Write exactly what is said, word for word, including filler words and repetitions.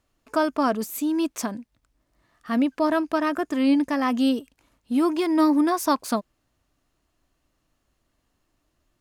विकल्पहरू सीमित छन्! हामी परम्परागत ऋणका लागि योग्य नहुन सक्छौँ।